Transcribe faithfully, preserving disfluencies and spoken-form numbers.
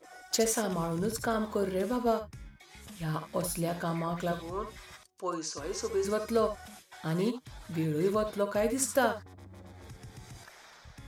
मातशें सांबाळूनच काम कर रे बाबा. ह्या असल्या कामाक लागून पयसोय सुबेज वतलो आनी वेळय वतलो काय दिसता.